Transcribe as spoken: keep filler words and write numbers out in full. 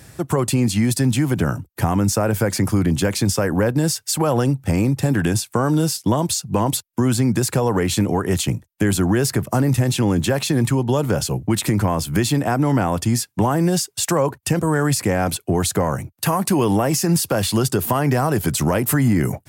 The proteins used in Juvederm. Common side effects include injection site redness, swelling, pain, tenderness, firmness, lumps, bumps, bruising, discoloration, or itching. There's a risk of unintentional injection into a blood vessel, which can cause vision abnormalities, blindness, stroke, temporary scabs, or scarring. Talk to a licensed specialist to find out if it's right for you.